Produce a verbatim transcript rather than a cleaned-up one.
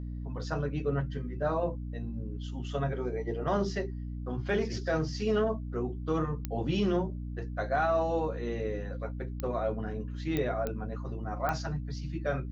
conversarlo aquí con nuestro invitado. En su zona creo que cayeron once. Don Félix sí. Cancino, productor ovino, destacado eh, respecto a algunas, inclusive al manejo de una raza en específica